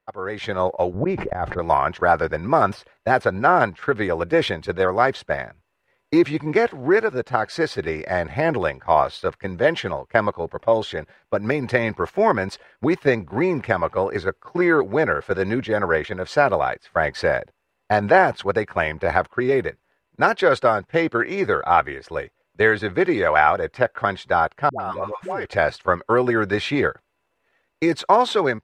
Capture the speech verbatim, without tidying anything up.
operational a week after launch rather than months, that's a non-trivial addition to their lifespan. If you can get rid of the toxicity and handling costs of conventional chemical propulsion but maintain performance, we think green chemical is a clear winner for the new generation of satellites, Frank said. And that's what they claim to have created. Not just on paper either, obviously. There's a video out at TechCrunch dot com of a flight test from earlier this year. It's also important